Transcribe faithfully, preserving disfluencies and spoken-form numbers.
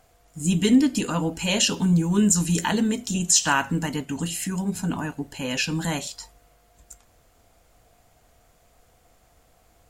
Sie bindet die Europäische Union sowie alle Mitgliedstaaten bei der Durchführung von europäischem Recht.